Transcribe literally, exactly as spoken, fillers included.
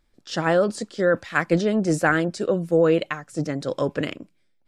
child secure packaging designed to avoid accidental opening.